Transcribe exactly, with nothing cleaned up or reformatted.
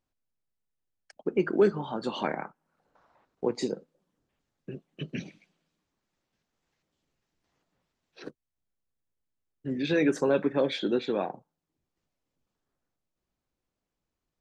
胃口胃口好就好呀。我记得，你就是那个从来不挑食的是吧？